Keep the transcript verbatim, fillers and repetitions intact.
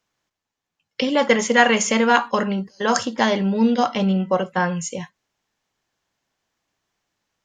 Es la tercera reserva ornitológica del mundo en importancia.